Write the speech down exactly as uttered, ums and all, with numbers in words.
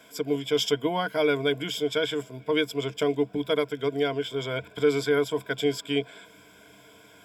Chcę mówić o szczegółach, ale w najbliższym czasie, powiedzmy, że w ciągu półtora tygodnia, myślę, że prezes Jarosław Kaczyński